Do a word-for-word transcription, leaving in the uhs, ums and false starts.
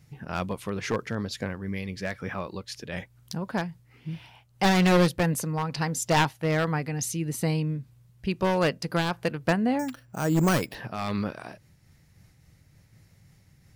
Uh, but for the short term, it's going to remain exactly how it looks today. Okay. Mm-hmm. And I know there's been some longtime staff there. Am I going to see the same people at DeGraff that have been there? Uh, you might. Um,